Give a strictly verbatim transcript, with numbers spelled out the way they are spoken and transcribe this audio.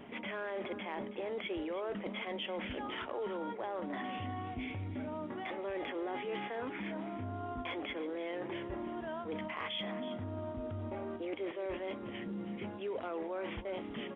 It's time to tap into your potential for total wellness and learn to love yourself and to live with passion. You deserve it. You are worth it.